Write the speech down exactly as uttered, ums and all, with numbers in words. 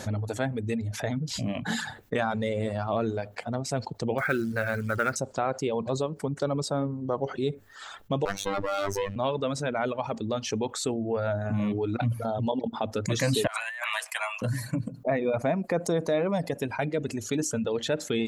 انا متفاهم الدنيا فاهم. يعني هقول لك انا مثلا كنت بروح المدرسه بتاعتي او الازهر، كنت انا مثلا بروح ايه ما بروحش زي النهارده مثلا العيال راحه باللانش بوكس و... ولا ماما ما حطتليش ما كانش عليا الكلام ده. ايوه فاهم، كانت تقريبا كانت الحاجه بتلف لي السندوتشات في